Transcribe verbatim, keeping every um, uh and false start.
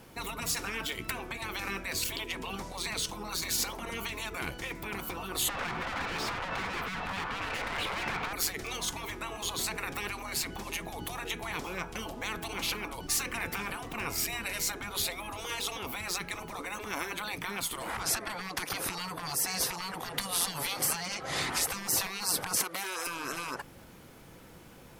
Dentro da cidade também haverá desfile de blocos e escolas de samba na avenida. E para falar sobre a programação do Carnaval de dois mil e quatorze, nós convidamos o secretário municipal de Cultura de Cuiabá, Alberto Machado. Secretário, é um prazer receber o senhor mais uma vez aqui no programa Rádio Alencastro. Eu sempre volto aqui falando com vocês, falando com todos os ouvintes aí que estão ansiosos para saber a, a,